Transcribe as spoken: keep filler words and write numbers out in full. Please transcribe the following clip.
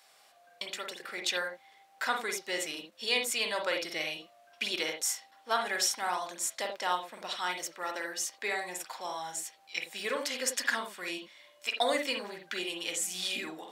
interrupted the creature. Comfrey's busy. He ain't seeing nobody today. Beat it. Lavender snarled and stepped out from behind his brothers, baring his claws. If you don't take us to Comfrey, the only thing we'll be beating is you.